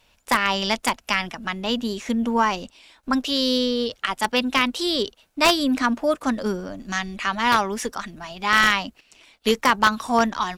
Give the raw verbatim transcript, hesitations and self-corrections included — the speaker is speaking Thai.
ใจและจัดการกับมันได้ดีขึ้นด้วยบางทีอาจจะเป็นการที่ได้ยินคำพูดคนอื่นมันทำให้เรารู้สึกอ่อนไหวได้หรือกับบางคนอ่อน